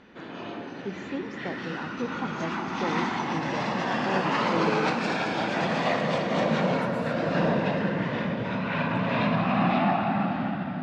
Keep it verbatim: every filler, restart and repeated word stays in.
It seems that they are two contestants both in the